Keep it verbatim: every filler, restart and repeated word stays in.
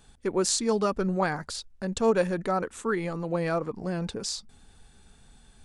It was sealed up in wax, and Toda had got it free on the way out of Atlantis.